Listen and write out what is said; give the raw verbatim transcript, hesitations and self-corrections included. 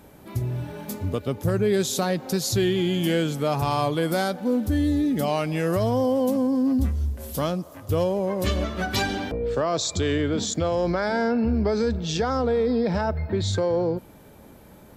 But the prettiest sight to see is the holly that will be on your own front door. Frosty the Snowman was a jolly, happy soul.